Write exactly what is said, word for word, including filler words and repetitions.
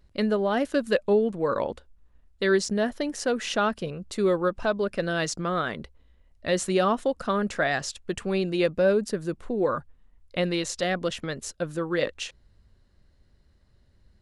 In the life of the Old World, there is nothing so shocking to a republicanized mind as the awful contrast between the abodes of the poor and the establishments of the rich.